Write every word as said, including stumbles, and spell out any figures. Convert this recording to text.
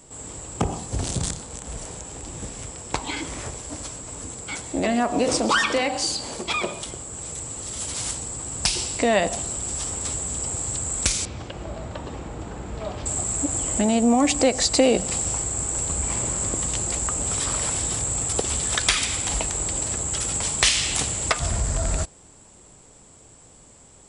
I'm gonna help get some sticks. Good. We need more sticks too.